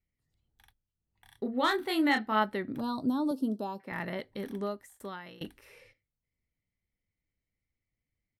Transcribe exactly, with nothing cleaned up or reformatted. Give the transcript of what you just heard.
one thing that bothered, well, now looking back at it, it looks like